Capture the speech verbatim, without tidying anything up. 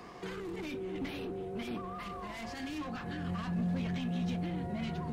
नहीं नहीं नहीं, ऐसा नहीं होगा। आप मुझ पर यकीन कीजिए, मैंने जो